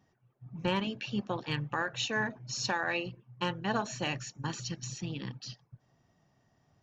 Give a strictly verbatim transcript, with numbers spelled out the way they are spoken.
Many people in Berkshire, Surrey and Middlesex must have seen it.